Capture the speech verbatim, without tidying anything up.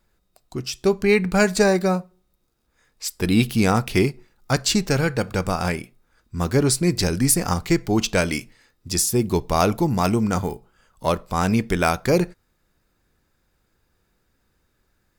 कुछ तो पेट भर जाएगा। स्त्री की आंखें अच्छी तरह डबडबा आई, मगर उसने जल्दी से आंखें पोंछ डाली जिससे गोपाल को मालूम न हो, और पानी पिलाकर